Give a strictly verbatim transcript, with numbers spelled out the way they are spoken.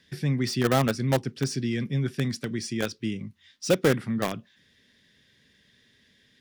everything we see around us, in multiplicity, and in the things that we see as being separated from God.